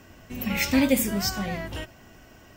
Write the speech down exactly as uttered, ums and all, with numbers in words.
これふたりで過ごしたい。